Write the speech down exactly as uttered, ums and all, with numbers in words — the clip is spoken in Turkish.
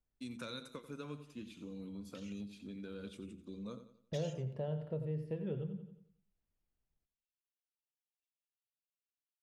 İnternet kafede vakit geçiriyor muydun sen gençliğinde veya çocukluğunda? Evet, internet kafeyi seviyordum.